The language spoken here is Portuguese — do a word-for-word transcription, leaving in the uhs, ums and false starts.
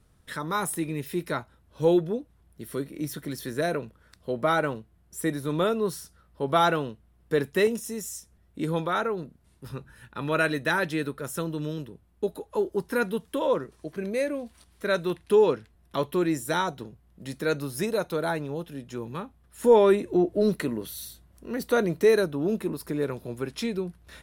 Hamas significa roubo, e foi isso que eles fizeram. Roubaram seres humanos, roubaram pertences e roubaram a moralidade e a educação do mundo. O, o, o tradutor, o primeiro tradutor autorizado de traduzir a Torá em outro idioma foi o Onkelos. Uma história inteira do Onkelos, que ele era um convertido.